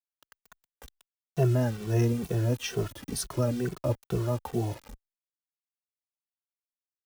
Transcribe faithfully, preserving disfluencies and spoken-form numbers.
A man wearing a red shirt is climbing up the rock wall.